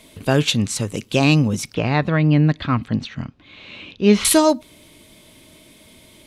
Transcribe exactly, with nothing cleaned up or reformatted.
Devotion, so the gang was gathering in the conference room. It is so